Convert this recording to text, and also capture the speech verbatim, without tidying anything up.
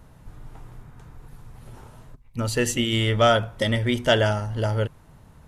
No sé si va, tenés vista la- las versiones.